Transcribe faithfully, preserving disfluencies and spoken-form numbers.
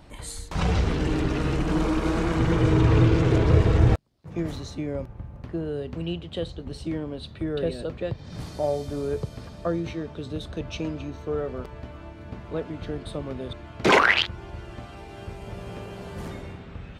Yes. Here's the serum. Good. We need to test if the serum is pure. Test yet. Subject? I'll do it. Are you sure? Because this could change you forever. Let me drink some of this.